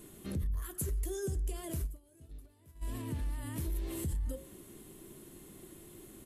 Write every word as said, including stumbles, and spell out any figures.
I took a look at a photograph. The